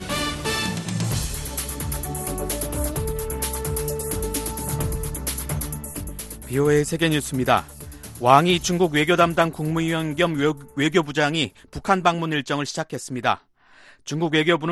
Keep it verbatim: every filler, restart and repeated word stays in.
비오에이 세계뉴스입니다. 왕이 중국 외교 담당 국무위원 겸 외교부장이 북한 방문 일정을 시작했습니다. 중국 외교부는